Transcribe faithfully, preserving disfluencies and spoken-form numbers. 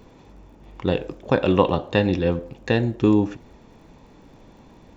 like quite a lot lah ten eleven ten to